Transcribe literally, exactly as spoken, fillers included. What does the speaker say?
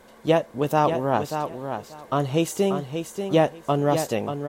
yet without yet rest, without rest, unhasting, unhasting, yet unresting, yet unresting.